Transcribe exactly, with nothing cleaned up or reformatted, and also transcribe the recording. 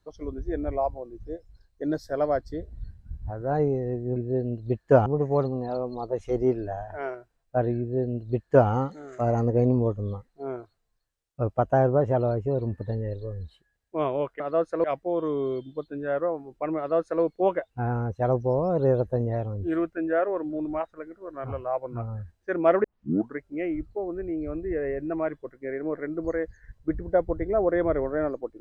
Special வந்துச்சு, என்ன லாபம் வந்துச்சு, என்ன செலவாச்சு? அதான் இது விட்டோம் அப்படி போடுங்க, மதம் சரியில்லை வேறு இது விட்டோம் வேறு அந்த கைனியும் போட்டிருந்தோம். ஒரு பத்தாயிரம் ரூபாய் செலவாச்சு, ஒரு முப்பத்தஞ்சாயிரம் ரூபாய் வந்துச்சு. ஆ ஓகே. அதாவது செலவு அப்போ ஒரு முப்பத்தஞ்சாயிரம் ரூபா பணம், அதாவது செலவு போக செலவு போக ஒரு இருபத்தஞ்சாயிரம் இருபத்தஞ்சாயிரம் ஒரு மூணு மாதத்துலக்கிட்ட ஒரு நல்ல லாபம் தான். சரி, மறுபடியும் போட்டிருக்கீங்க. இப்போ வந்து நீங்கள் வந்து எந்த மாதிரி போட்டிருக்கீங்க? ஒரு ரெண்டு முறை விட்டு விட்டா போட்டிங்களா, ஒரே மாதிரி ஒரே நாளில் போட்டிங்களா?